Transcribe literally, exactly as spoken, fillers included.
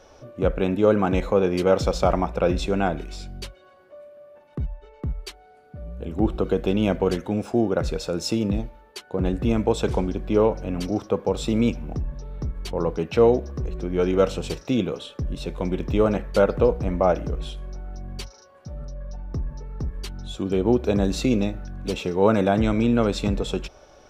y aprendió el manejo de diversas armas tradicionales. El gusto que tenía por el Kung Fu gracias al cine, con el tiempo se convirtió en un gusto por sí mismo, por lo que Chow estudió diversos estilos y se convirtió en experto en varios. Su debut en el cine le llegó en el año mil novecientos ochenta.